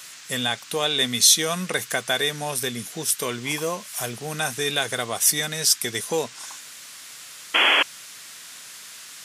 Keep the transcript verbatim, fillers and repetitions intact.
En la actual emisión rescataremos del injusto olvido algunas de las grabaciones que dejó.